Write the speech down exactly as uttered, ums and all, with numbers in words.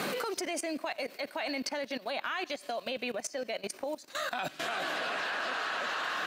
come to this in quite a, quite an intelligent way. I just thought maybe we're still getting his post.